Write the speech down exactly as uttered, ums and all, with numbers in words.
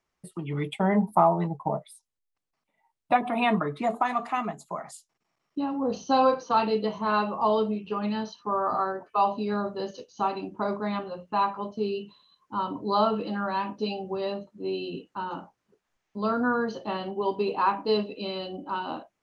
Would you return following the course? Doctor Handberg, do you have final comments for us? Yeah, we're so excited to have all of you join us for our twelfth year of this exciting program. The faculty um, love interacting with the uh, learners and will be active in uh,